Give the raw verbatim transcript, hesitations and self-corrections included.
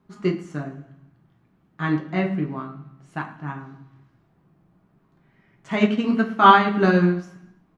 did so, and everyone sat down. Taking the five loaves